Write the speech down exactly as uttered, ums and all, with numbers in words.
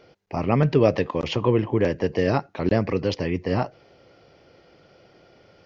Parlamentu bateko osoko bilkura etetea, kalean protesta egitea...